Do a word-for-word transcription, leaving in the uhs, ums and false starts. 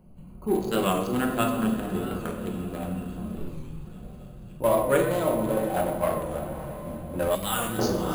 Cool. So uh, when our customers can do this, start thinking about it. Well, right now we don't have a hardware. No, a lot of this.